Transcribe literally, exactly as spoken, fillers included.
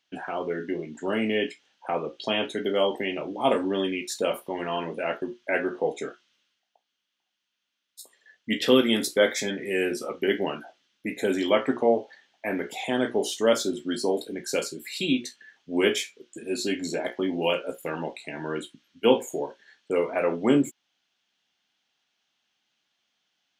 and how they're doing drainage, how the plants are developing. A lot of really neat stuff going on with agri agriculture. Utility inspection is a big one because electrical and mechanical stresses result in excessive heat, which is exactly what a thermal camera is built for. So at a wind